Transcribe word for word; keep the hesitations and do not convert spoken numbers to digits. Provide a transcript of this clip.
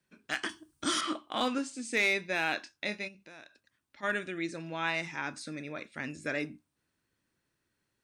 All this to say that I think that part of the reason why I have so many white friends is that I